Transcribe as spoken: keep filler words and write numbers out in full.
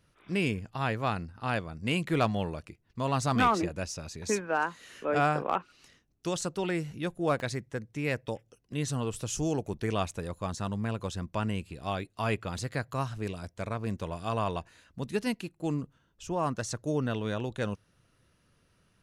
Niin, aivan, aivan. Niin kyllä mullakin. Me ollaan samiksia no, tässä asiassa. Hyvä, loistavaa. Äh, tuossa tuli joku aika sitten tieto niin sanotusta sulkutilasta, joka on saanut melkoisen paniikin aikaan sekä kahvila- että ravintola-alalla. Mutta jotenkin kun sua on tässä kuunnellut ja lukenut